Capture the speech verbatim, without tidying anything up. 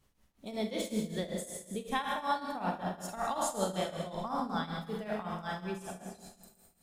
In addition to this, Decathlon products are also available online through their online resellers.